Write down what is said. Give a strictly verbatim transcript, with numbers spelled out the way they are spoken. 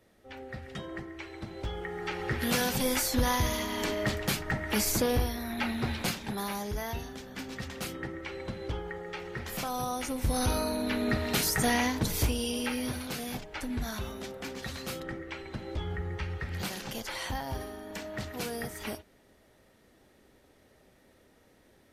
Love is like a sin, my love, for the ones that feel it the most. Look at her with her